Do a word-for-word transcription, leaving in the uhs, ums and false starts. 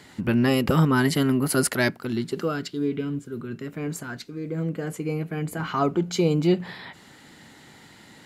बनना है तो हमारे चैनल को सब्सक्राइब कर लीजिए। तो आज की वीडियो हम शुरू करते हैं फ्रेंड्स। आज की वीडियो हम क्या सीखेंगे फ्रेंड्स, हाउ टू चेंज